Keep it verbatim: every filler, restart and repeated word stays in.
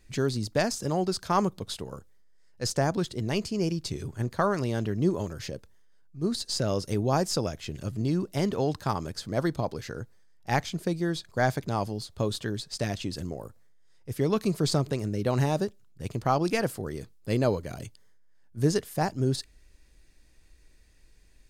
Jersey's best and oldest comic book store. Established in nineteen eighty-two and currently under new ownership, Moose sells a wide selection of new and old comics from every publisher, action figures, graphic novels, posters, statues, and more. If you're looking for something and they don't have it, they can probably get it for you. They know a guy. Visit Fat Moose.